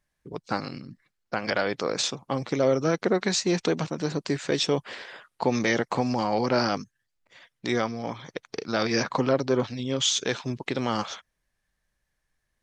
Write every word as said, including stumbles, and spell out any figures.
algo tan, tan grave y todo eso. Aunque la verdad creo que sí estoy bastante satisfecho con ver cómo ahora, digamos, eh, la vida escolar de los niños es un poquito más